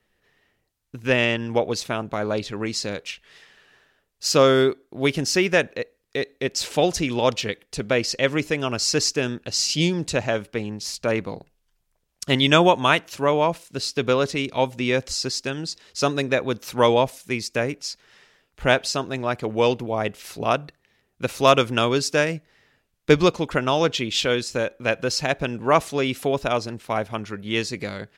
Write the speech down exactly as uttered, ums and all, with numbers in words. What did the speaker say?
than what was found by later research. So we can see that it, it, it's faulty logic to base everything on a system assumed to have been stable. And you know what might throw off the stability of the Earth's systems? Something that would throw off these dates? Perhaps something like a worldwide flood, the flood of Noah's day. Biblical chronology shows that, that this happened roughly four thousand five hundred years ago,